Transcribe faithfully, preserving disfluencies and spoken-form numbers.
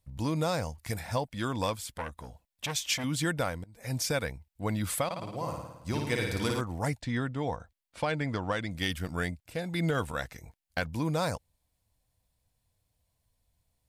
Blue Nile can help your love sparkle. Just choose your diamond and setting. When you've found the one, you'll get it delivered right to your door. Finding the right engagement ring can be nerve-wracking. At Blue Nile,